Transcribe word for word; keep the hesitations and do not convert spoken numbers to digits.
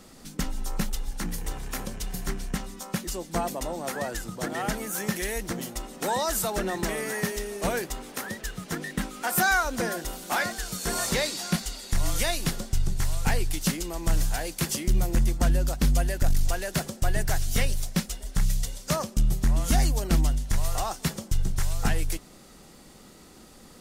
Isokubamba mawungakwazi ubamba. Angizingeni mina. Woza wena mama. Hey. Asambe. Hey. Yey. Yey. Ay gijima man, ay gijima ngithi baleka, baleka, baleka, baleka. Yey. Oh. Yey wena man. Ah. Ay